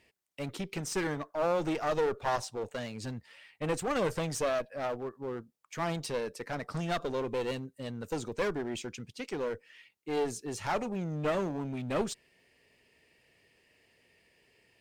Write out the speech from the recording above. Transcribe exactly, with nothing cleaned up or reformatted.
and keep considering all the other possible things. And and it's one of the things that uh, we're, we're trying to to kind of clean up a little bit in, in the physical therapy research in particular is, is how do we know when we know